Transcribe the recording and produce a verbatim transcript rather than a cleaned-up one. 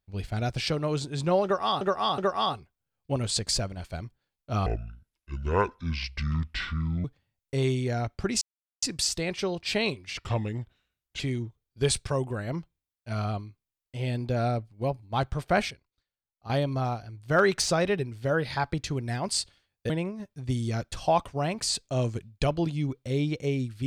We found out the show knows is no longer on, longer on, longer on one oh six point seven F M. Um, um, and that is due to a uh, pretty substantial change coming to this program um, and, uh, well, my profession. I am uh, I'm very excited and very happy to announce that joining the uh, talk ranks of W A A V